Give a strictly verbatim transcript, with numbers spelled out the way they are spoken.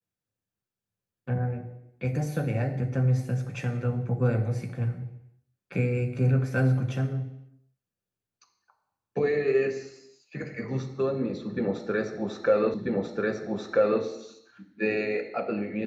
Ah, qué casualidad, yo también estaba escuchando un poco de música. ¿Qué, qué es lo que estás escuchando? Pues fíjate que justo en mis últimos tres buscados, últimos tres buscados de Apple